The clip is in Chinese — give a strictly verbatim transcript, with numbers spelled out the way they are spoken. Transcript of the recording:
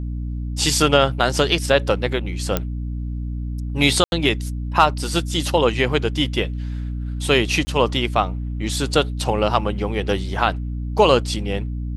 其实呢，男生一直在等那个女生，女生也她只是记错了约会的地点，所以去错了地方，于是这成了他们永远的遗憾。过了几年，